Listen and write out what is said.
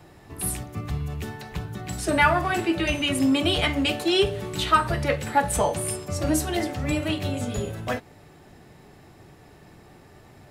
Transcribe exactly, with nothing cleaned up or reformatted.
So now we're going to be doing these Minnie and Mickey chocolate dipped pretzels. So this one is really easy.